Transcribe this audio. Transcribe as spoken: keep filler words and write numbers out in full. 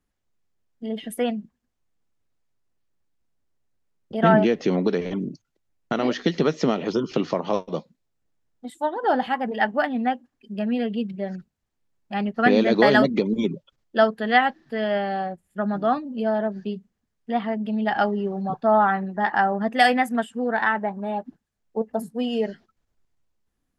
للحسين. ايه من رأيك؟ جهتي موجودة يعني. أنا ماشي. مشكلتي بس مع الحزام في الفرهدة. مش فرهدة ولا حاجة، دي الأجواء هناك جميلة جدا. يعني هي كمان ده انت الأجواء هناك لو جميلة. لو طلعت آه، في رمضان يا ربي، تلاقي حاجات جميلة قوي ومطاعم بقى، وهتلاقي ناس مشهورة قاعدة هناك، والتصوير.